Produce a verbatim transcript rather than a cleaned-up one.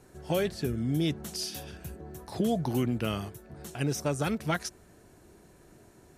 Heute mit Co-Gründer eines rasant wachsenden